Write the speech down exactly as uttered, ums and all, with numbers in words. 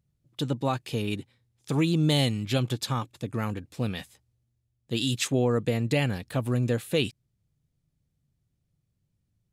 to the blockade, three men jumped atop the grounded Plymouth. They each wore a bandana covering their face.